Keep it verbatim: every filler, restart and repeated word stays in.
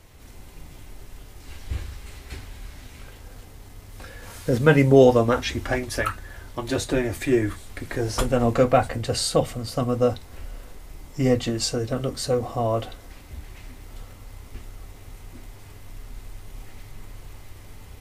There's many more that I'm actually painting. I'm just doing a few because and then I'll go back and just soften some of the the edges so they don't look so hard.